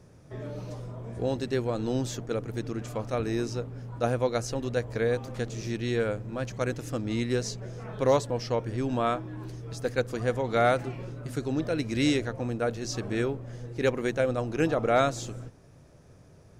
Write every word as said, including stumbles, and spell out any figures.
Ontem teve o anúncio pela Prefeitura de Fortaleza da revogação do decreto que atingiria mais de quarenta famílias próximo ao Shopping Rio Mar. Esse decreto foi revogado e foi com muita alegria que a comunidade recebeu. Queria aproveitar e mandar um grande abraço